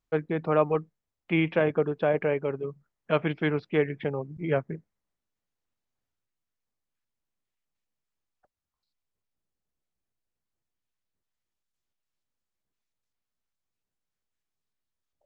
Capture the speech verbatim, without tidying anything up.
करके थोड़ा बहुत टी ट्राई कर दो, चाय ट्राई कर दो, या फिर फिर उसकी एडिक्शन होगी, या फिर।